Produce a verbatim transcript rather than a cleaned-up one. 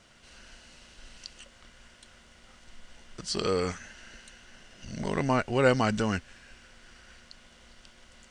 It's uh, what am I? What am I doing?